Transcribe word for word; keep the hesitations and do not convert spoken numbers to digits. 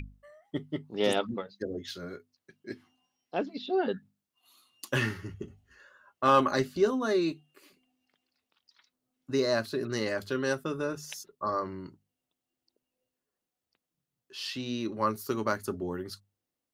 Yeah, of course. Like shit. As he should. um, I feel like the after in the aftermath of this, um, she wants to go back to boarding school.